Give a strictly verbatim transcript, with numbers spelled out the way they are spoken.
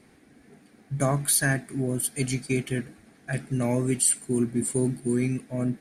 Doxat was educated at Norwich School before going on